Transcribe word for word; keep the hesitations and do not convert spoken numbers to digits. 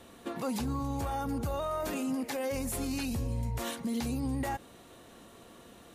For you I'm going crazy, Melinda.